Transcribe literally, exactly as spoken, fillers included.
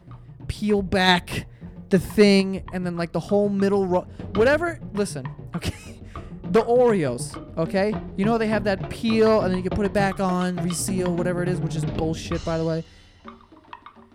peel back the thing, and then like the whole middle row, whatever. Listen, okay, the Oreos, okay, you know they have that peel, and then you can put it back on, reseal, whatever it is, which is bullshit, by the way.